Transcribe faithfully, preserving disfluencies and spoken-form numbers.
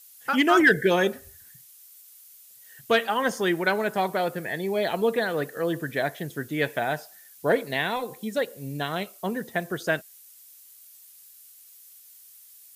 You know you're good. But honestly, what I want to talk about with him anyway, I'm looking at like early projections for D F S. Right now, he's like nine under ten percent